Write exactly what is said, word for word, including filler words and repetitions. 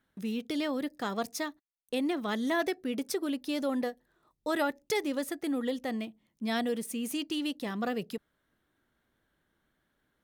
വീട്ടിലെ ഒരു കവർച്ച എന്നെ വല്ലാതെ പിടിച്ചുകുലുക്കിയതോണ്ട് ഒരൊറ്റ ദിവസത്തിനുള്ളിൽ തന്നെ ഞാൻ ഒരു സി.സി.ടി.വി. ക്യാമറ വെക്കും.